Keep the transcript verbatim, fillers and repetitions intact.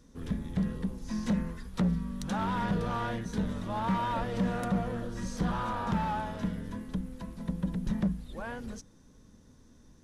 I light the fireside when the